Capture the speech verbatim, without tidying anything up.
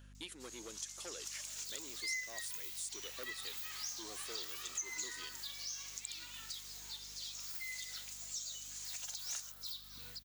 Even when he went to college, many of his classmates stood ahead of him, who have fallen into oblivion.